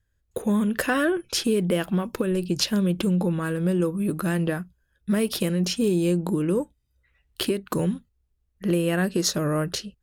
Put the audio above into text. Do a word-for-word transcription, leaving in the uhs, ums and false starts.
Kwon kal tye dek ma polle gicamo i tung kumalo me lobo Uganda ma i kine tye iye gulu, kitgum, lira ki coroti.